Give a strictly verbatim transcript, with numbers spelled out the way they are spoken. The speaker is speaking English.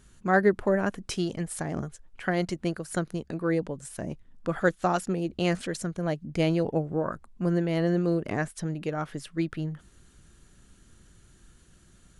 Margaret poured out the tea in silence, trying to think of something agreeable to say, but her thoughts made answer something like Daniel O'Rourke when the man in the moon asked him to get off his reaping.